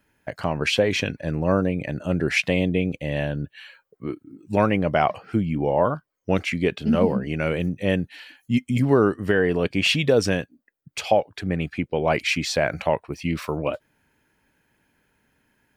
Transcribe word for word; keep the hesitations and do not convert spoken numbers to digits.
that conversation and learning and understanding and learning about who you are once you get to know mm-hmm. her, you know, and, and you, you were very lucky. She doesn't talk to many people like she sat and talked with you for what?